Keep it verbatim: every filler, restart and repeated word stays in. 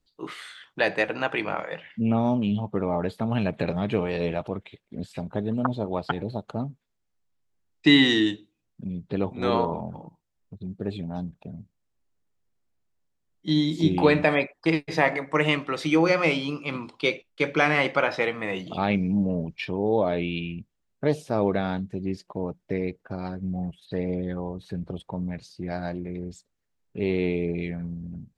Uf, la eterna primavera. No, mijo, pero ahora estamos en la eterna llovedera porque están cayendo unos aguaceros acá. Sí, Y te lo juro, no. es impresionante. Y, y Sí, cuéntame, que, o sea, que, por ejemplo, si yo voy a Medellín, ¿en qué, qué planes hay para hacer en Medellín? hay mucho, hay restaurantes, discotecas, museos, centros comerciales, eh,